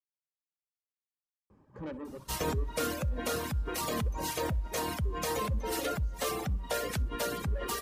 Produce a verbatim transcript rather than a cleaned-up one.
kind of